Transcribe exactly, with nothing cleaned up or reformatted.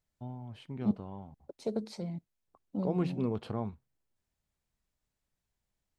아, 음, 신기하다. 그치, 그치. 껌을 씹는 음, 것처럼.